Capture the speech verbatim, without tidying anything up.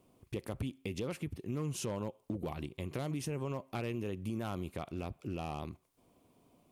P H P e JavaScript non sono uguali, entrambi servono a rendere dinamica la, la